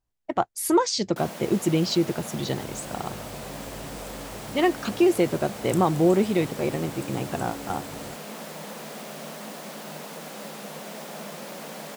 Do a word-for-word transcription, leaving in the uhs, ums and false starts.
やっぱスマッシュとかって打つ練習とかするじゃないですか。で、なんか下級生とかって、まあ、ボール拾いとかやらないといけないから、